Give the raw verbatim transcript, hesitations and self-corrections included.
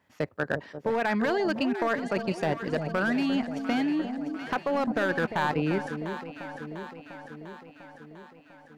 thick burger. But what I'm really looking for is, like you said, is a Bernie thin couple of burger patties.